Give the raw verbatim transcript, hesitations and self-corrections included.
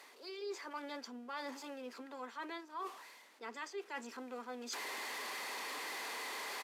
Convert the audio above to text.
일, 이, 삼 학년 전반의 선생님이 감독을 하면서 야자수까지 감독을 하는 게